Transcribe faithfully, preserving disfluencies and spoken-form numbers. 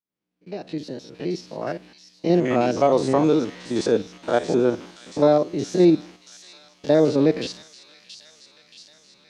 You got two cents a piece for it. Enterprise. And bottles from the, you said, back to the... Well, you see, there was a liquor